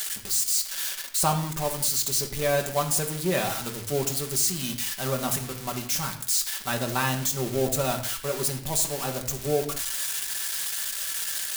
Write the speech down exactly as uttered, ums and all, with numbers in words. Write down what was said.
Some provinces disappeared once every year under the waters of the sea, and were nothing but muddy tracts, neither land nor water, where it was impossible either to walk